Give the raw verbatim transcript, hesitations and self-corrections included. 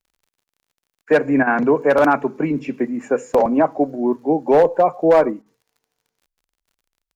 Ferdinando era nato principe di Sassonia, Coburgo, Gotha, Coari.